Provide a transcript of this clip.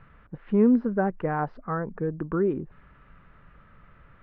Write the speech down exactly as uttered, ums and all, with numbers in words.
The fumes of that gas aren't good to breathe.